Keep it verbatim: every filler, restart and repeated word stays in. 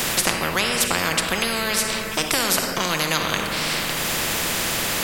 that were raised by entrepreneurs. It goes on and on.